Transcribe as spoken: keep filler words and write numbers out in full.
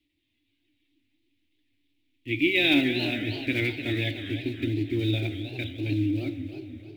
Egia al da ezker abertzaleak zuzentzen dituela ikastola inongoak?